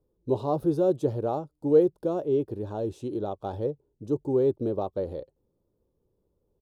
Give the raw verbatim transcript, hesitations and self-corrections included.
محافظہ جہرہ کویت کا ایک رہائشی علاقہ ہے جو کویت میں واقع ہے۔